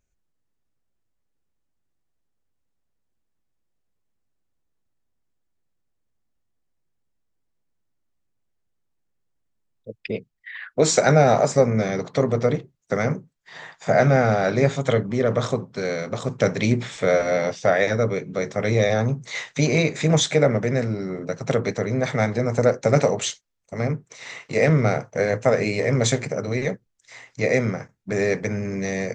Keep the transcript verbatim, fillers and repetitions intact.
اوكي. بص انا اصلا دكتور بيطري، تمام. فانا ليا فتره كبيره باخد باخد تدريب في في عياده بي- بيطريه يعني. في ايه في مشكله ما بين الدكاتره البيطريين ان احنا عندنا ثلاثه اوبشن، تمام. يا اما آه، بتاع إيه، يا اما شركه ادويه، يا اما ب- بن